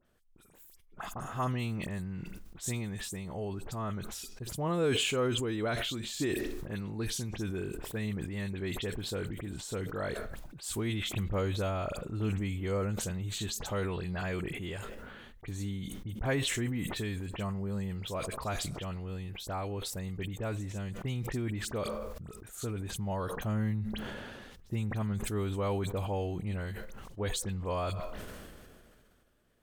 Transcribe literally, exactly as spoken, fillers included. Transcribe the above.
humming and singing this thing all the time. It's it's one of those shows where you actually sit and listen to the theme at the end of each episode because it's so great. Swedish composer Ludwig Göransson, he's just totally nailed it here, because he, he pays tribute to the John Williams, like the classic John Williams Star Wars theme, but he does his own thing to it. He's got sort of this Morricone thing coming through as well with the whole, you know, Western vibe.